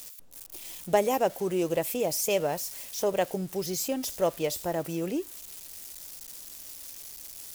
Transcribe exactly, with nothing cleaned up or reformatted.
Ballava coreografies seves sobre composicions pròpies per a violí.